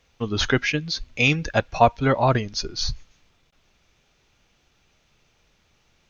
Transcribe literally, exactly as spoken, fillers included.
descriptions aimed at popular audiences.